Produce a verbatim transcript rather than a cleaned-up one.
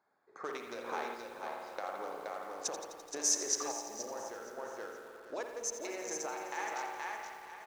pretty good height, God willing, God willing. So this is called more dirt, more dirt. What this is, is I actually